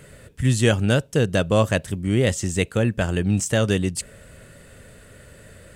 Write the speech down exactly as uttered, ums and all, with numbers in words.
Plusieurs notes, d'abord attribuées à ces écoles par le ministère de l'Éducation,